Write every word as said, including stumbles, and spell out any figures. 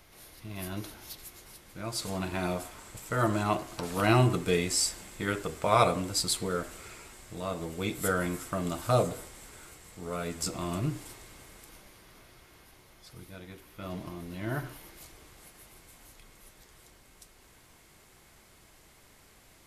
And we also want to have a fair amount around the base. Here at the bottom, this is where a lot of the weight bearing from the hub rides on. So we got a good film on there.